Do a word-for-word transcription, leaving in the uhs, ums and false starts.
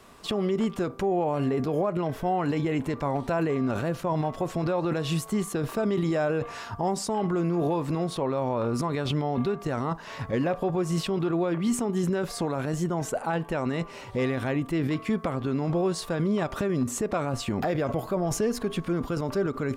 Milite pour les droits de l'enfant, l'égalité parentale et une réforme en profondeur de la justice familiale. Ensemble, nous revenons sur leurs engagements de terrain, la proposition de loi huit cent dix-neuf sur la résidence alternée et les réalités vécues par de nombreuses familles après une séparation. Eh bien, pour commencer, est-ce que tu peux nous présenter le collectif